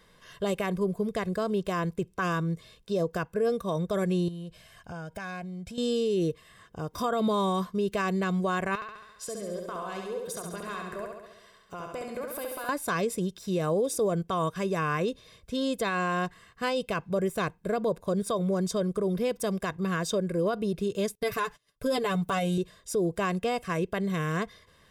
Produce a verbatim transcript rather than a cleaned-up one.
รายการภูมิคุ้มกันก็มีการติดตามเกี่ยวกับเรื่องของกรณีการที่ครม.มีการนำวาระเสนอต่ออายุสัมปทานรถเป็นรถไฟฟ้าสายสีเขียวส่วนต่อขยายที่จะให้กับบริษัทระบบขนส่งมวลชนกรุงเทพจำกัดมหาชนหรือว่า บี ที เอส นะคะเพื่อนำไปสู่การแก้ไขปัญหา